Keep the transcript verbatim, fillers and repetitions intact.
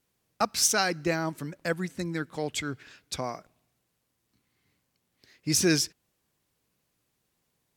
upside down from everything their culture taught. He says,